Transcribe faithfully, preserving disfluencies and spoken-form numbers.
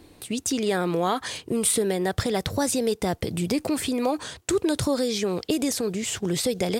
Il y a un mois, une semaine après la troisième étape du déconfinement, toute notre région est descendue sous le seuil d'alerte